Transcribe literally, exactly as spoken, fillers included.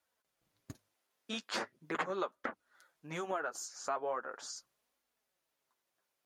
Each developed numerous suborders.